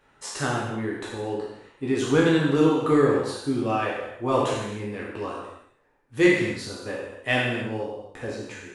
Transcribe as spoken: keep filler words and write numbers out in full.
It's time, we are told, it is women and little girls who lie weltering in their blood, victims of that amiable peasantry.